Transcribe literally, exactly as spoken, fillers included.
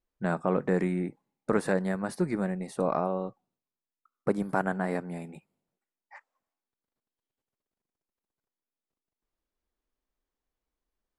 Nah, kalau dari perusahaannya Mas tuh gimana nih soal penyimpanan ayamnya ini?